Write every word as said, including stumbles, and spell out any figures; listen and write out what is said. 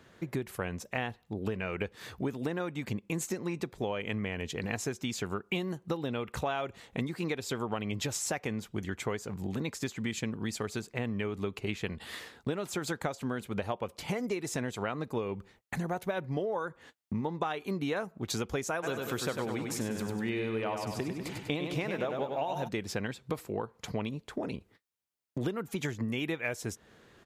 Good friends at Linode. With Linode, you can instantly deploy and manage an S S D server in the Linode cloud, and you can get a server running in just seconds with your choice of Linux distribution, resources, and node location. Linode serves their customers with the help of ten data centers around the globe, and they're about to add more. Mumbai, India, which is a place I lived, I lived for, for several, several weeks, weeks and is a really awesome city, and Canada will all have data centers before twenty twenty. Linode features native S S D